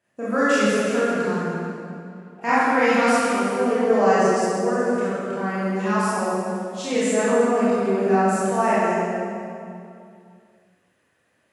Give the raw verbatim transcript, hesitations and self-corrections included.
The virtues of turpentine. After a housekeeper fully realizes the worth of turpentine in the household, she is never willing to be without a supply of it.